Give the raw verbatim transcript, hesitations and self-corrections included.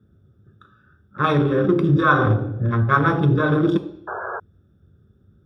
air, yaitu ginjal, ya, karena ginjal itu